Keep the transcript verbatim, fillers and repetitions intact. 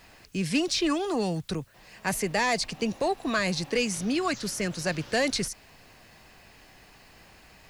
e vinte e um no outro. A cidade, que tem pouco mais de três mil e oitocentos habitantes,